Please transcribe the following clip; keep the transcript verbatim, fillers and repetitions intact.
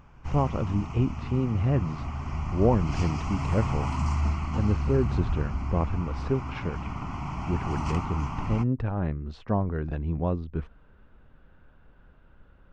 thought of the eighteen heads, warned him to be careful, and the third sister brought him a silk shirt, which would make him ten times stronger than he was before.